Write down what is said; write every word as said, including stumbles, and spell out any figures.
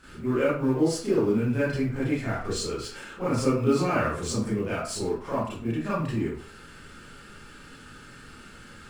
Your admirable skill in inventing petty caprices, when a sudden desire for something of that sort prompted me to come to you.